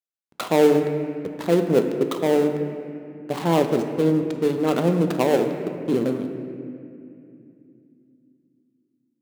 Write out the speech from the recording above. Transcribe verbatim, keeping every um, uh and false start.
cold, the pavements were cold, the houses seemed to be not only cold, but feeling